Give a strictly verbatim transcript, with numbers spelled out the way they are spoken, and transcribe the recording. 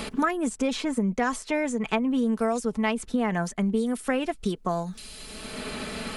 Mine is dishes and dusters and envying girls with nice pianos and being afraid of people.